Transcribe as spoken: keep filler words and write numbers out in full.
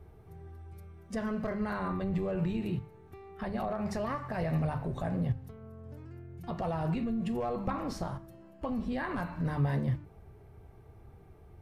Jangan pernah menjual diri. Hanya orang celaka yang melakukannya. Apalagi menjual bangsa, pengkhianat namanya.